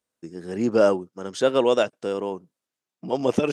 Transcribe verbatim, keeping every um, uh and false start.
دي غريبة أوي، ما أنا مشغّل وضع الطيران، ما هو ما طارش